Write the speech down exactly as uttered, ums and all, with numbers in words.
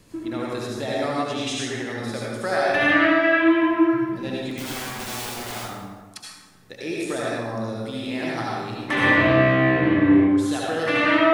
you know, with this bang on the G string on the seventh fret, and then you can um, the eighth fret on the B and high E.